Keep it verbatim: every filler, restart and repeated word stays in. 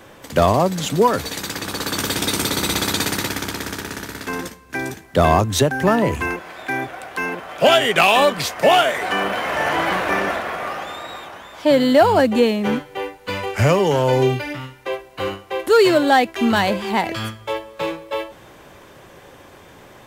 Dogs work. Dogs at play. Play, dogs, play! Hello again. Hello. Do you like my hat?